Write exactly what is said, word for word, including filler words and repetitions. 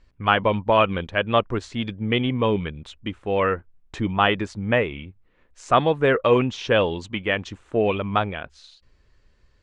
My bombardment had not proceeded many moments before, to my dismay, some of their own shells began to fall among us.